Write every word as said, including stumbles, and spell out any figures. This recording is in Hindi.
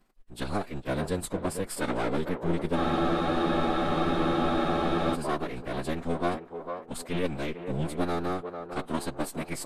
जहां इंटेलिजेंस को बस एक सर्वाइवल के टूल की तरह ज्यादा इंटेलिजेंट होगा, उसके लिए नए टूल्स बनाना, खतरों से बचने की